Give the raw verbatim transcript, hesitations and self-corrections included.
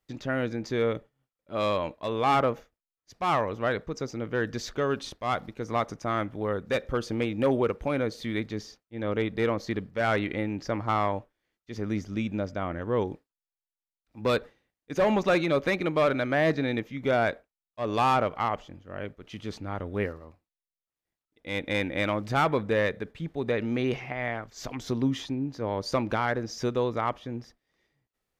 turns into um, a lot of spirals, right? It puts us in a very discouraged spot because lots of times where that person may know where to point us to, they just, you know, they, they don't see the value in somehow just at least leading us down that road. But it's almost like, you know, thinking about and imagining if you got a lot of options, right? But you're just not aware of. And, and, and on top of that, the people that may have some solutions or some guidance to those options,